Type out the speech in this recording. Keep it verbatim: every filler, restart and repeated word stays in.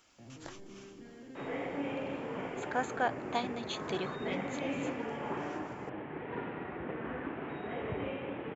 сказка тайна четырех принцесс